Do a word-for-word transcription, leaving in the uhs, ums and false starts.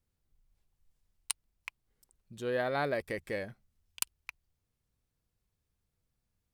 Dzoya la le keke.